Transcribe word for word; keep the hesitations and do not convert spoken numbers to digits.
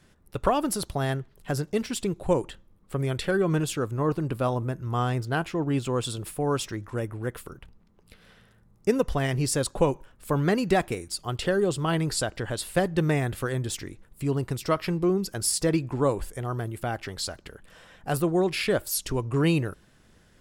The province's plan has an interesting quote from the Ontario Minister of Northern Development, Mines, Natural Resources and Forestry, Greg Rickford. In the plan, he says, quote, "For many decades, Ontario's mining sector has fed demand for industry, fueling construction booms and steady growth in our manufacturing sector. As the world shifts to a greener,